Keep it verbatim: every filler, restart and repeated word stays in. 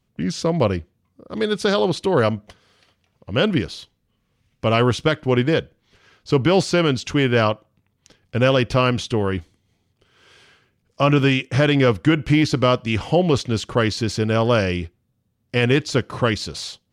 He's somebody. I mean, it's a hell of a story. I'm I'm envious, but I respect what he did. So Bill Simmons tweeted out an L A Times story under the heading of Good Piece about the homelessness crisis in L A, and it's a crisis.